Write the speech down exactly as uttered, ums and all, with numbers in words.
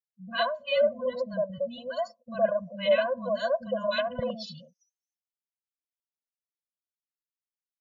Van fer algunes temptatives per recuperar el model que no van reeixir.